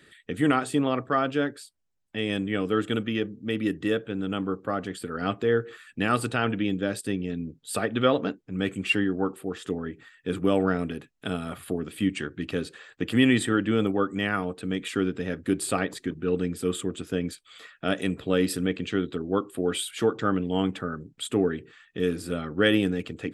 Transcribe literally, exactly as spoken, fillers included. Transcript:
if you're not seeing a lot of projects and, you know, there's going to be a, maybe a dip in the number of projects that are out there, now's the time to be investing in site development and making sure your workforce story is well-rounded uh, for the future, because the communities who are doing the work now to make sure that they have good sites, good buildings, those sorts of things uh, in place, and making sure that their workforce short-term and long-term story is uh, ready and they can take